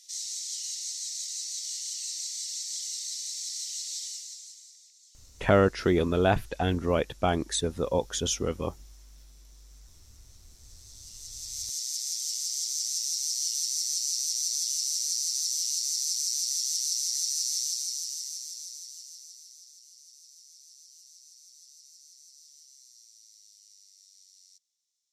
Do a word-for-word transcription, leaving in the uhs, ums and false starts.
Territory on the left and right banks of the Oxus River.